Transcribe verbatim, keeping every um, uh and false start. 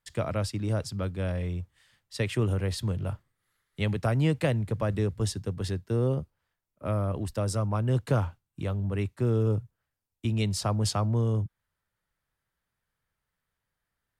Kak Rasi lihat sebagai sexual harassment lah. Yang bertanyakan kepada peserta-peserta, uh, ustazah manakah yang mereka ingin sama-sama